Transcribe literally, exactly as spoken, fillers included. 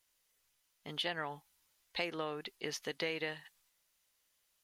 In general, payload is the data